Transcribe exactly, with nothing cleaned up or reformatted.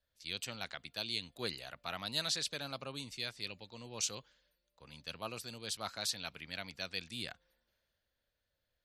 dieciocho en la capital y en Cuéllar. Para mañana se espera en la provincia cielo poco nuboso, con intervalos de nubes bajas en la primera mitad del día.